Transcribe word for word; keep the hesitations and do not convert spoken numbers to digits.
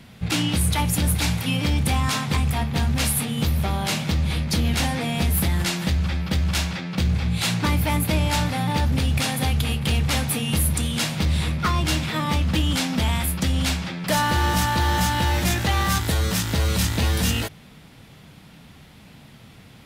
These stripes will strip you down. I got no mercy for cheerleism. My fans, they all love me cause I kick it real tasty. I get high being nasty. Garter belt.